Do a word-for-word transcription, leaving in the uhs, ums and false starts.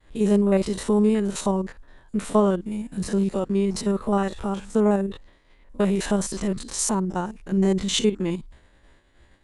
He then waited for me in the fog, and followed me until he got me into a quiet part of the road, where he first attempted to sandbag and then to shoot me.